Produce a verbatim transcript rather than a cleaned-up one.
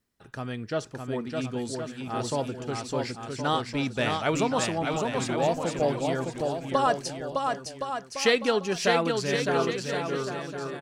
coming just before coming the just Eagles, before the Eagles uh, saw the tush push not be banned. I was almost at one point, I was almost all football year, but, but, but, Shai Gilgeous-Alexander